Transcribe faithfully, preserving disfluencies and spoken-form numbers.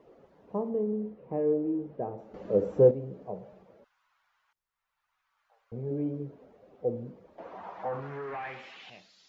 How many calories does a serving of omurice omurice have?